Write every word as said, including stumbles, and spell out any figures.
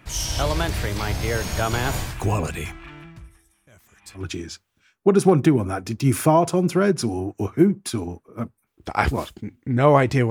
Elementary, my dear dumbass. Quality. Effort. Apologies. What does one do on that? Did you fart on Threads or, or hoot or... Uh, I have no idea what